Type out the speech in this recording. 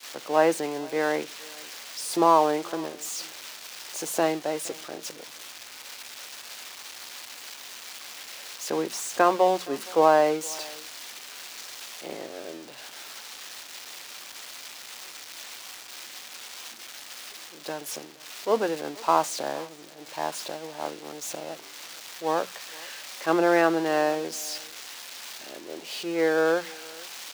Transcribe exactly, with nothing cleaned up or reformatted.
for glazing in very small increments. It's the same basic principle. So we've scumbled, we've glazed, and we've done some, a little bit of impasto, impasto, however you want to say it, work, coming around the nose, and then here,